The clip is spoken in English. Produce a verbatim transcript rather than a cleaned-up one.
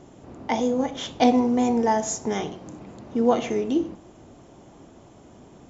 I watched Ant-Man last night you watch already